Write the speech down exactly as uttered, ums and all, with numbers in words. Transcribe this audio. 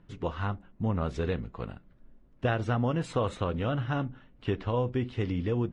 با هم مناظره میکنن. در زمان ساسانیان هم کتاب کلیله و